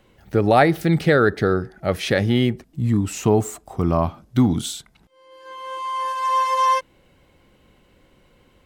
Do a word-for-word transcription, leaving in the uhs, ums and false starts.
The life and character of Shahid Yusuf Kolah Duz.